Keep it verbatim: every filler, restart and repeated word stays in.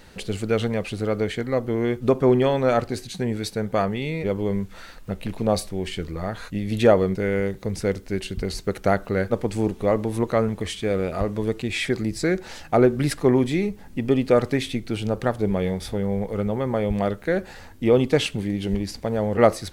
czy też wydarzenia przez Radę Osiedla były dopełnione artystycznymi występami. Ja byłem na kilkunastu osiedlach i widziałem te koncerty czy te spektakle na podwórku, albo w lokalnym kościele, albo w jakiejś świetlicy, ale blisko ludzi i byli to artyści, którzy naprawdę mają swoją renomę, mają markę i oni też mówili, że mieli wspaniałą relację z